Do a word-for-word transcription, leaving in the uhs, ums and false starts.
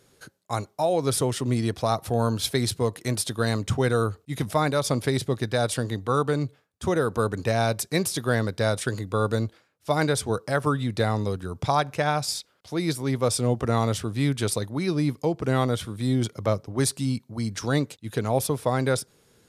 on all of the social media platforms, Facebook, Instagram, Twitter. You can find us on Facebook at Dad's Drinking Bourbon, Twitter at Bourbon Dads, Instagram at Dad's Drinking Bourbon. Find us wherever you download your podcasts. Please leave us an open and honest review, just like we leave open and honest reviews about the whiskey we drink. You can also find us